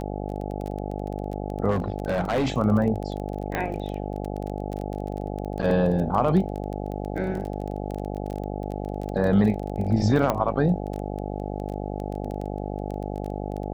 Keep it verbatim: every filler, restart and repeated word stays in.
راجل. آه عايش ولا ميت؟ عايش. آه عربي؟ مم. آه من الجزيرة العربية؟